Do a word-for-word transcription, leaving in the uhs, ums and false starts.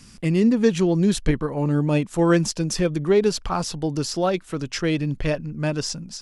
An individual newspaper owner might, for instance, have the greatest possible dislike for the trade in patent medicines.